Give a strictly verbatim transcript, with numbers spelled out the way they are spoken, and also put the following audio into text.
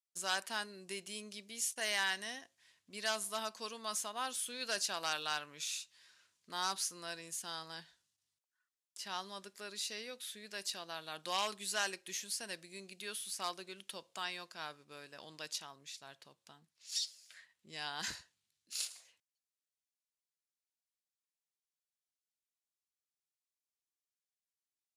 Zaten dediğin gibiyse yani biraz daha korumasalar suyu da çalarlarmış. Ne yapsınlar insanlar? Çalmadıkları şey yok, suyu da çalarlar. Doğal güzellik düşünsene, bir gün gidiyorsun Salda Gölü toptan yok abi böyle. Onu da çalmışlar toptan. Ya